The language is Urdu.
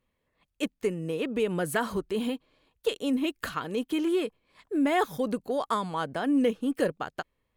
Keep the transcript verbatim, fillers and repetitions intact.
اتنے بے مزہ ہوتے ہیں کہ انہیں کھانے کے لیے میں خود کو آمادہ نہیں کر پاتا۔